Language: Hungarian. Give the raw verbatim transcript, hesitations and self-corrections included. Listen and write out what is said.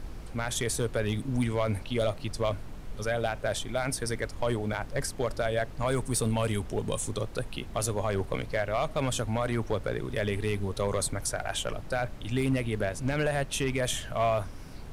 másrésztről pedig úgy van kialakítva az ellátási lánc, hogy ezeket hajón át exportálják, a hajók viszont Mariupolból futottak ki. Azok a hajók, amik erre alkalmasak, Mariupol pedig ugye elég régóta orosz megszállás alatt áll. Így lényegében ez nem lehetséges. A